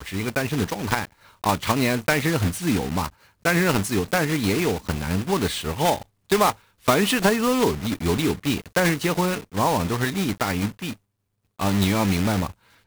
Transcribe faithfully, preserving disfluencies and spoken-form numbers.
是一个单身的状态啊，常年单身很自由嘛，单身很自由，但是也有很难过的时候，对吧？凡事它都有利有利有弊，但是结婚往往都是利大于弊啊，你要明白吗？